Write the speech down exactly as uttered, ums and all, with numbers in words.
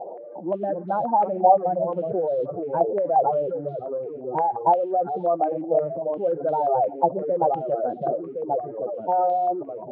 when that's not having more money for toys. I feel that way. I, I would love some more money for toys that I like. I think they might be different. Um,